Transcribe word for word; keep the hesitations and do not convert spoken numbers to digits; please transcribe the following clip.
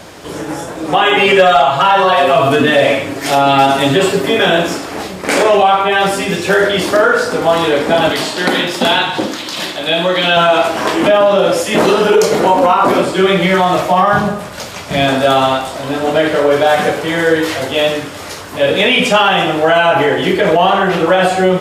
might be the highlight of the day. Uh, in just a few minutes, we're going to walk down and see the turkeys first. I want you to kind of experience that. And then we're going to be able to see a little bit of what Rocco's doing here on the farm. And, uh, and then we'll make our way back up here again. At any time when we're out here, you can wander to the restroom.